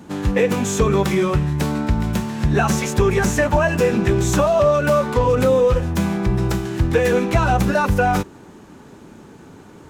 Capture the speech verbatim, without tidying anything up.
en un solo guión. Las historias se vuelven de un solo color, pero en cada plaza